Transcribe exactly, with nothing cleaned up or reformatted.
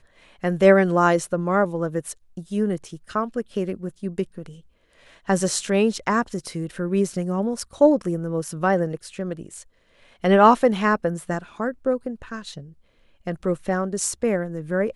And therein lies the marvel of its unity, complicated with ubiquity, has a strange aptitude for reasoning almost coldly in the most violent extremities, and it often happens that heartbroken passion and profound despair in the very